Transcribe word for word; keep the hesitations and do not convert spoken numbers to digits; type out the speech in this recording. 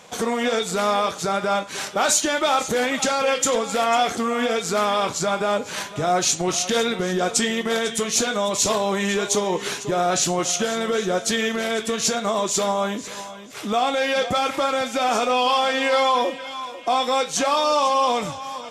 روی زخم زدن، بس که بر پیکر تو زخم روی زخم زدن. گشت مشکل به یتیم تو شناسایی تو، گشت مشکل به یتیم تو شناسایی. لاله پرپر زهرایی آقا جان